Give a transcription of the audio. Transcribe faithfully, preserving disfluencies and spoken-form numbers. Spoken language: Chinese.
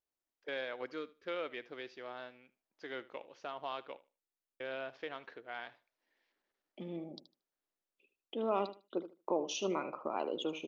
对，我就特别特别喜欢这个狗，三花狗，觉得非常可爱。嗯，对啊，这个狗是蛮可爱的，就是